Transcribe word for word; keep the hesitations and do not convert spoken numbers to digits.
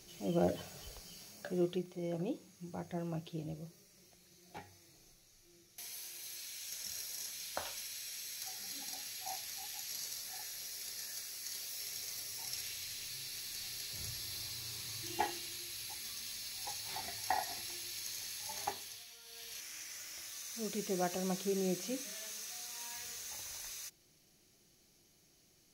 এবার রুটিতে আমি বাটার মাখিয়ে নেব। রুটিতে বাটার মাখিয়ে নিয়েছি।